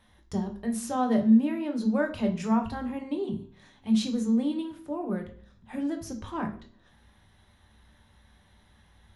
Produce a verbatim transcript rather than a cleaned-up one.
up and saw that Miriam's work had dropped on her knee, and she was leaning forward, her lips apart.